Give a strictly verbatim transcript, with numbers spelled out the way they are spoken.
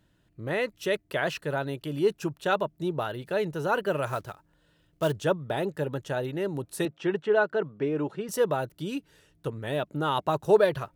मैं cheque cash कराने के लिए चुपचाप अपनी बारी का इंतज़ार कर रहा था, पर जब बैंक कर्मचारी ने मुझसे चिड़चिड़ा कर बेरुखी से बात की तो मैं अपना आपा खो बैठा।